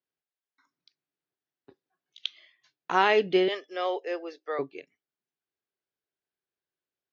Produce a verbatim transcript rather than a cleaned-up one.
I didn't know it was broken.